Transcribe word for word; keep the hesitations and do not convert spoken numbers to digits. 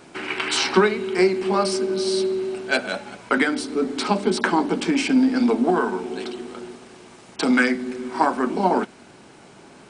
Straight A pluses against the toughest competition in the world to make Harvard Law.